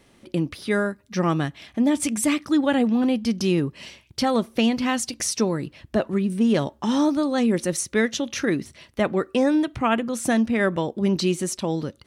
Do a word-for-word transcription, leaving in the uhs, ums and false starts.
in pure drama. And that's exactly what I wanted to do. Tell a fantastic story, but reveal all the layers of spiritual truth that were in the prodigal son parable when Jesus told it.